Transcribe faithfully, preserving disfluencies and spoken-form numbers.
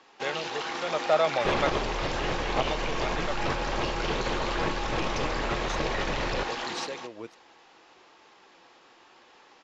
ତେଣୁ ବୃକ୍ଷଲତାର ମହିମାକୁ ଆମକୁ ମାନିବାକୁ